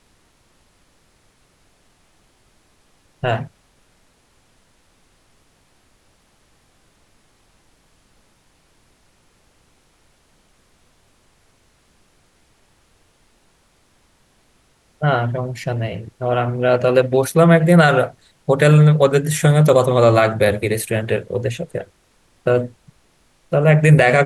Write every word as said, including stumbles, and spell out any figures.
হ্যাঁ, না সমস্যা নেই। ধর আমরা তাহলে বসলাম একদিন, আর হোটেল ওদের সঙ্গে তো কথা বলা লাগবে আর কি, রেস্টুরেন্টের ওদের সাথে। তা- তাহলে একদিন দেখা